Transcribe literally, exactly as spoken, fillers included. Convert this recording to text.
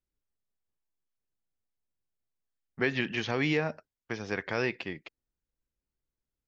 ¿Ves? Yo, yo sabía pues acerca de que,